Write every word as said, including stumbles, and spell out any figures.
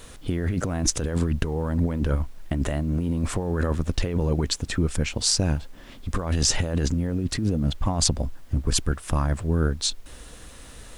Here he glanced at every door and window, and then, leaning forward over the table at which the two officials sat, he brought his head as nearly to them as possible and whispered five words.